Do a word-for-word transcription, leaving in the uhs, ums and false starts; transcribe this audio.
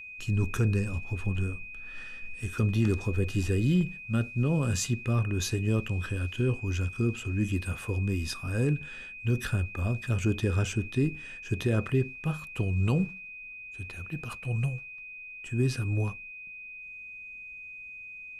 qui nous connaît en profondeur. Et comme dit le prophète Isaïe, « Maintenant, ainsi parle le Seigneur ton Créateur, ô Jacob, celui qui t'a formé Israël, ne crains pas, car je t'ai racheté, je t'ai appelé par ton nom, je t'ai appelé par ton nom, tu es à moi. »